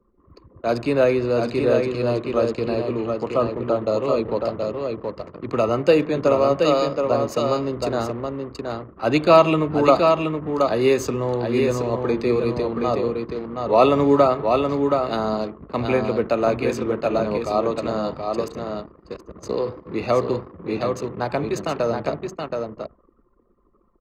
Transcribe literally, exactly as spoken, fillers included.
రాజకీయ రాజకీయ రాజకీయ నాయకులు రాజకీయ నాయకులు కొట్లాడుకుంటా అంటారు, అయిపోతుంటారు అయిపోతారు ఇప్పుడు అదంతా అయిపోయిన తర్వాత దానికి సంబంధించిన సంబంధించిన అధికారులను కూడా అధికారులను కూడా ఐఏఎస్లను ఐఏఎస్ అప్పుడైతే ఎవరైతే ఉన్నారో ఎవరైతే ఉన్నారో వాళ్ళను కూడా వాళ్ళను కూడా కంప్లైంట్లు పెట్టాలా, కేసులు పెట్టాలా అని ఒక ఆలోచన ఆలోచన చేస్తాను. So we have to we have to నాకు అనిపిస్తా ఉంటుంది నాకు అనిపిస్తా ఉంటుంది అంతా